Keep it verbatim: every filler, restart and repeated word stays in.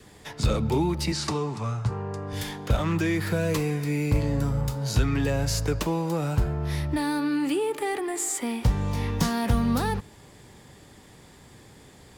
Забуті слова, там дихає вільно земля степова. Нам вітер несе